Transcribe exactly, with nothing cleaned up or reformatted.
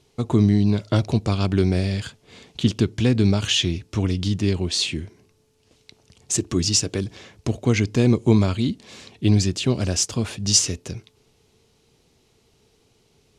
Comme une incomparable mer, qu'il te plaît de marcher pour les guider aux cieux. Cette poésie s'appelle « Pourquoi je t'aime, ô Marie » et nous étions à la strophe dix-sept.